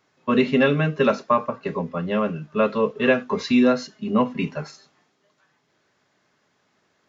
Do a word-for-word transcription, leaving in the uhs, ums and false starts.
Originalmente las papas que acompañaban el plato eran cocidas y no fritas.